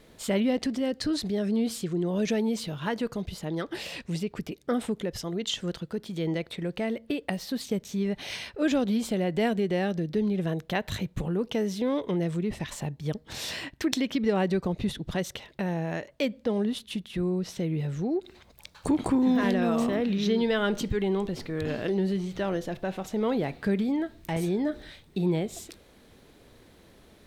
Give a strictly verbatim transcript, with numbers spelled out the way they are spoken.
Salut à toutes et à tous, bienvenue si vous nous rejoignez sur Radio Campus Amiens. Vous écoutez Info Club Sandwich, votre quotidienne d'actu locale et associative. Aujourd'hui, c'est la D E R des D E R de deux mille vingt-quatre et pour l'occasion, on a voulu faire ça bien. Toute l'équipe de Radio Campus, ou presque, euh, est dans le studio. Salut à vous. Coucou. Alors, salut. J'énumère un petit peu les noms parce que nos auditeurs ne le savent pas forcément. Il y a Colline, Aline, Inès,